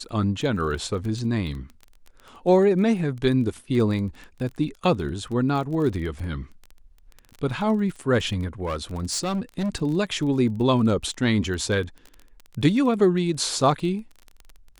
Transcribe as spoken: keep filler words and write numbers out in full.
ungenerous of his name. Or it may have been the feeling that the others were not worthy of him. But how refreshing it was when some intellectually blown-up stranger said, "Do you ever read Saki?"